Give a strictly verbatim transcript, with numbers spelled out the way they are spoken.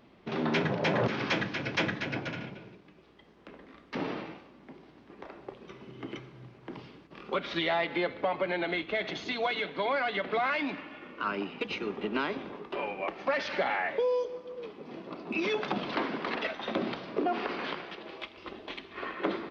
What's the idea of bumping into me? Can't you see where you're going? Are you blind? I hit you, didn't I? Oh, a fresh guy. Ooh. You... No.